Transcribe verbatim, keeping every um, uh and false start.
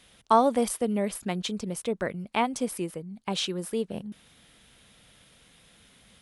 All this the nurse mentioned to Mister Burton and to Susan as she was leaving.